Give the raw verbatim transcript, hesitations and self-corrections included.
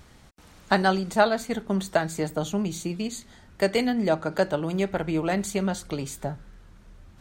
Analitzar les circumstàncies dels homicidis que tenen lloc a Catalunya per violència masclista.